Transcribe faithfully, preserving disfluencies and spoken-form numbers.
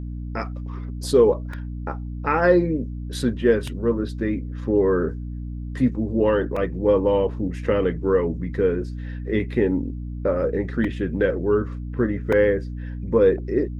I, so I, I suggest real estate for people who aren't like well off, who's trying to grow, because it can uh, increase your net worth pretty fast. But it